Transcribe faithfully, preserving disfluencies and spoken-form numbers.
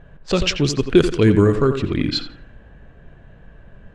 Such was the fifth labor of Hercules.